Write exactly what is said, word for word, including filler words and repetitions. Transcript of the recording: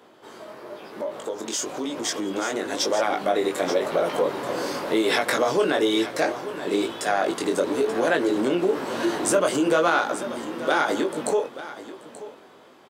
twavugisha ukuri gushika uyu mwanya ntaco barerekana bariko barakora. Eh hakabaho na leta leta itegeza guharanira inyungu z'abahinga bayo kuko